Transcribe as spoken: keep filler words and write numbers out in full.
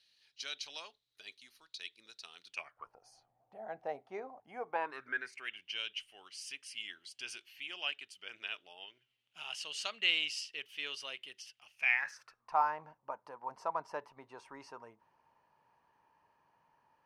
Judge, hello. Thank you for taking the time to talk with us. Darren, thank you. You have been administrative judge for six years. Does it feel like it's been that long? Uh, so some days it feels like it's a fast time, but uh, when someone said to me just recently,